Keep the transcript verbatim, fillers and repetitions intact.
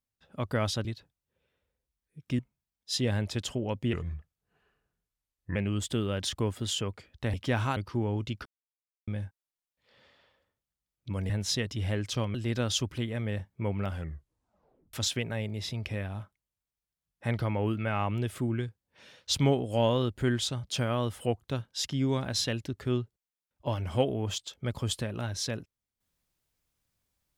og gør sig lidt. Gid, siger han til Tro og Birm, men udstøder et skuffet suk, da jeg har en kurve, de kommer med. Mon han ser de halvtomme lidt at supplere med, mumler han. Forsvinder ind i sin kære. Han kommer ud med armene fulde. Små røgede pølser, tørrede frugter, skiver af saltet kød og en hård ost med krystaller af salt.